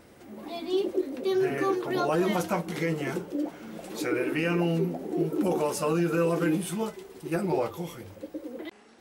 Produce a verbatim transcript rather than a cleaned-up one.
Eh, como la isla es tan pequeña, se desvían un, un poco al salir de la península y ya no la cogen.